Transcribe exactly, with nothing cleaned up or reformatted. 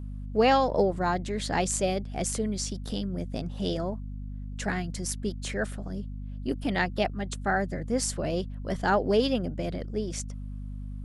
"Well, Old Rogers," I said, as soon as he came within hail, trying to speak cheerfully, "you cannot get much farther this way without waiting a bit at least."